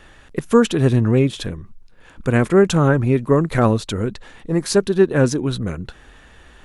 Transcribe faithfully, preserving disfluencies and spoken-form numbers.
At first it had enraged him, but after a time he had grown callous to it and accepted it as it was meant.